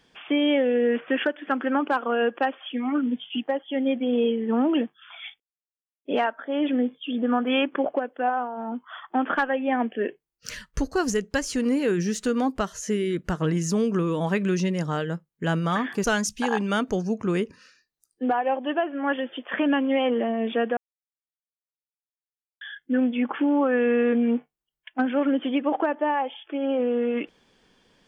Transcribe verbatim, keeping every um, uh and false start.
C'est euh, ce choix tout simplement par euh, passion. Je me suis passionnée des ongles. Et après, je me suis demandé pourquoi pas en, en travailler un peu. Pourquoi vous êtes passionnée justement par, ces, par les ongles en règle générale? La main, qu'est-ce que ça inspire une main pour vous, Chloé? Bah alors de base, moi je suis très manuelle, j'adore. Donc du coup, euh, un jour je me suis dit pourquoi pas acheter euh,